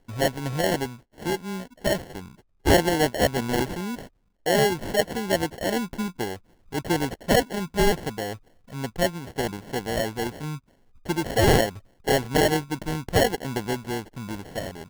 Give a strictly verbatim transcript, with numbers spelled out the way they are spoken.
has inherited certain customs, whether of other nations, or exceptions of its own people, which it is quite impossible, in the present state of civilization, to decide, as matters between private individuals can be decided.